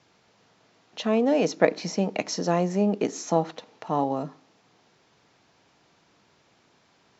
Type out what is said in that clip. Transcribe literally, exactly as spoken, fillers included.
China is practising exercising its soft power